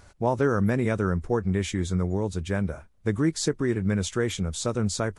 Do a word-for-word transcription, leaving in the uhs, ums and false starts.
While there are many other important issues in the world's agenda, the Greek Cypriot administration of southern Cyprus